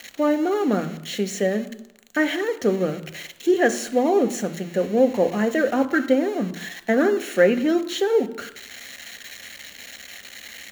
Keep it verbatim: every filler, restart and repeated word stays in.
"Why, Mamma," she said, "I had to look. He has swallowed something that won't go either up or down, and I'm afraid he'll choke."